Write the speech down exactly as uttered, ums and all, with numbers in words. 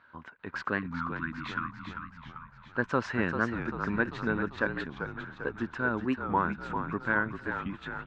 exclaimed Lady Sharp. Let us hear none of the conventional objections that deter weak minds from preparing for the future.